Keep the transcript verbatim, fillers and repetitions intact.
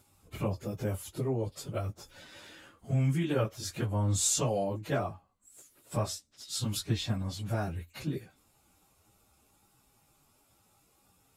pratat efteråt så att hon vill ju att det ska vara en saga fast som ska kännas verklig.